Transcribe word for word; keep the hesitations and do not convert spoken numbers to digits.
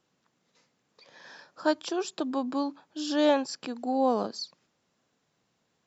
хочу чтобы был женский голос